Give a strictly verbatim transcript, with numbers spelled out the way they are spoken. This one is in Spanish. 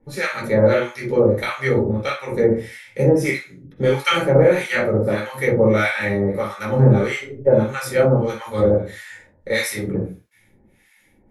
¿cómo se llama? Que haga algún tipo de cambio como tal, porque es decir, me gustan las carreras y ya, pero sabemos que por la, eh, cuando andamos en la vida, en una ciudad, no podemos correr. Es simple.